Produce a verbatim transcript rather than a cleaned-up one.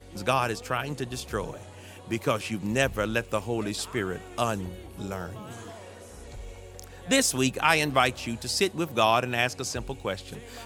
God is trying to destroy because you've never let the Holy Spirit unlearn you. This week, I invite you to sit with God and ask a simple question.